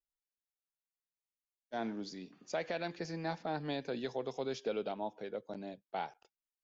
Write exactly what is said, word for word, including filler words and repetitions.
چند روزی سعی کردم کسی نفهمه تا یه خورده خودش دل و دماغ پیدا کنه. بعد